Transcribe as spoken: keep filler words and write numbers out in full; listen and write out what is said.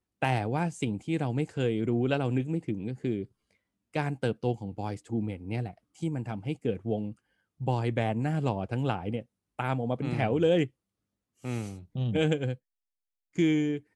แต่ว่าสิ่งที่เราไม่เคยรู้และเรานึกไม่ถึงก็คือการเติบโตของ Boyz two Men เนี่ยแหละที่มันทำให้เกิดวงบอยแบนด์หน้าหล่อทั้งหลายเนี่ยตามออกมาเป็นแถวเลยอืมเออคือ